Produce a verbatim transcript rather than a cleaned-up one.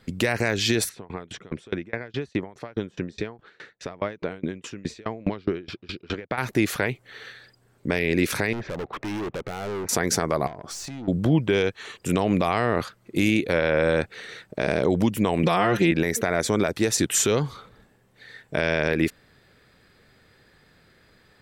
Les garagistes sont rendus comme ça. Les garagistes, ils vont te faire une soumission. Ça va être un, une soumission. Moi, je, je, je répare tes freins. Bien, les freins, ça va coûter au total cinq cents dollars. Si au bout de, du nombre d'heures et euh, euh, au bout du nombre d'heures et de l'installation de la pièce et tout ça, euh, les